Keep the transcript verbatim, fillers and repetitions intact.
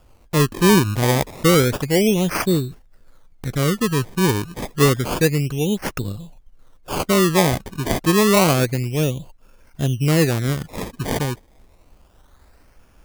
Okay, now at first of all I see that over the hills where the seven dwarfs dwell, Snow White is still alive and well, and no one else is safe.